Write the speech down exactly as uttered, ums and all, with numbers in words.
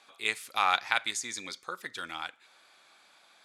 if uh, Happiest Season was perfect or not.